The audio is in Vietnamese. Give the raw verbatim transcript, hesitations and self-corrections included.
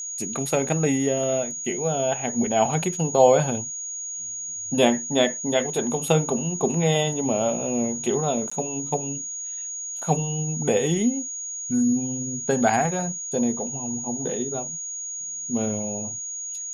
Trịnh Công Sơn, Khánh Ly, ờ, kiểu ờ, hạt mười nào hóa kiếp thân tôi á hả? Nhạc nhạc nhạc của Trịnh Công Sơn cũng cũng nghe, nhưng mà ờ, kiểu là không không không để ý ừm, tên bả đó, cho nên cũng không không để ý lắm mà.